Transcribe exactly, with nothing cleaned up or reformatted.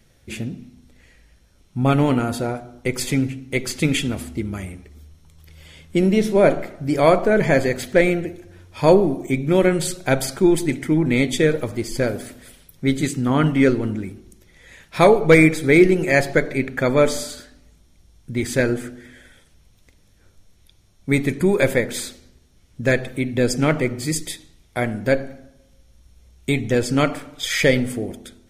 Manonasa, extinction, extinction of the mind. In this work, the author has explained how ignorance obscures the true nature of the self, which is non-dual only. How by its veiling aspect it covers the self with two effects, that it does not exist and that it does not shine forth.